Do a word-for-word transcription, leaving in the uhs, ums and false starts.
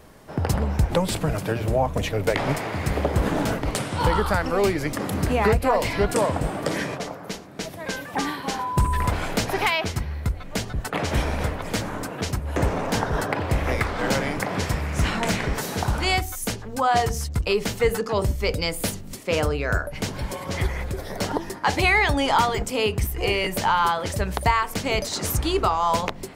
Don't sprint up there, just walk when she comes back. Take your time, real easy. Yeah, good throw, good throw. It's okay. Hey, ready? Sorry. This was a physical fitness failure. Apparently, all it takes is uh, like some fast-pitch skee ball